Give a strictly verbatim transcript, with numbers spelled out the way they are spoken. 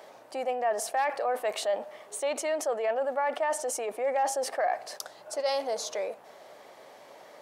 Do you think that is fact or fiction? Stay tuned until the end of the broadcast to see if your guess is correct. Today in history.